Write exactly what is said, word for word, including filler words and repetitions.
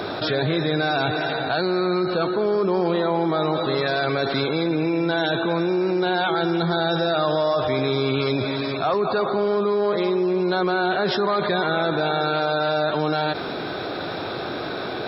شهدنا أن تقولوا يوم القيامة إنا كنا عن هذا غافلين أو تقولوا إنما أشرك آباؤنا